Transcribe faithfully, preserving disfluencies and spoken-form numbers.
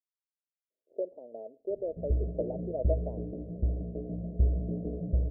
เส้นทางนั้นเพื่อเดินไปถึงผลลัพธ์ที่เราต้องการ